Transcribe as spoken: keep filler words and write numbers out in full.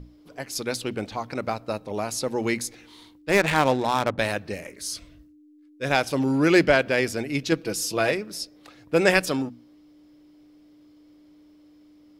Exodus, we've been talking about that the last several weeks, they had had a lot of bad days. They had some really bad days in Egypt as slaves. Then they had some